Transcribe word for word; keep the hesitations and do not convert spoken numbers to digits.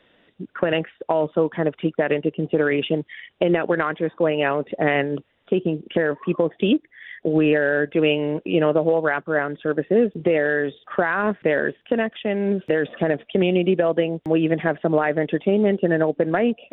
clinics also kind of take that into consideration, and that we're not just going out and taking care of people's teeth. We are doing, you know, the whole wraparound services. There's craft, there's connections, there's kind of community building. We even have some live entertainment and an open mic.